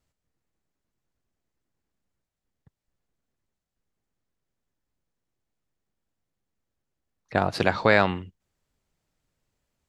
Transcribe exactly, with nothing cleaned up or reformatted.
Claro, se la juegan.